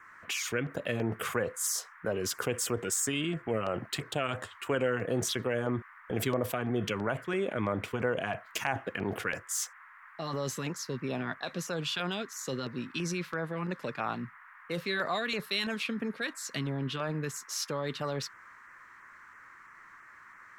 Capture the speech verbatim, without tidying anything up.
Shrimp and Crits. That is Crits with a C. We're on TikTok, Twitter, Instagram. And if you want to find me directly, I'm on Twitter at Cap and Crits. All those links will be in our episode show notes, so they'll be easy for everyone to click on. If you're already a fan of Shrimp and Crits and you're enjoying this storyteller's